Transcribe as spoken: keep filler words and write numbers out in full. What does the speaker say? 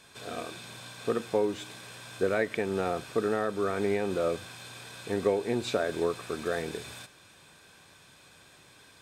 uh, put a post that I can uh, put an arbor on the end of and go inside work for grinding.